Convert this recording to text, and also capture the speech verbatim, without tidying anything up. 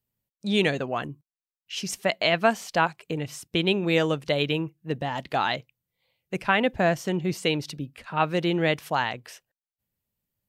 You know the one. She's forever stuck in a spinning wheel of dating the bad guy. The kind of person who seems to be covered in red flags.